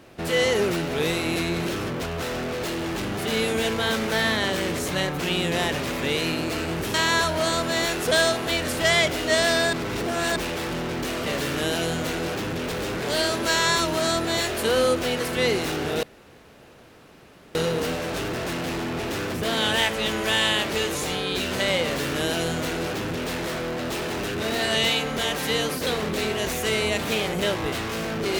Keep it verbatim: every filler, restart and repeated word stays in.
Tearing rain, tear in my mind and slapped me right in the face. My woman told me to straighten up, had enough. Well, my woman told me to straighten up. Start acting right 'cause she had enough. Well, ain't much else on me to say, I can't help it.